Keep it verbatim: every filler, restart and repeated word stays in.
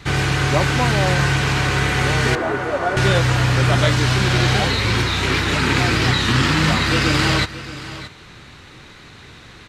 Yapma ya. Bence mesela ben geçtim mi geçtim?